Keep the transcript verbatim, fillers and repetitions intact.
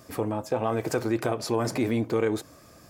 informácia, hlavne keď sa to týka slovenských vín, ktoré